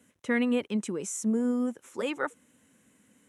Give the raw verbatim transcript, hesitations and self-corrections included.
turning it into a smooth, flavorful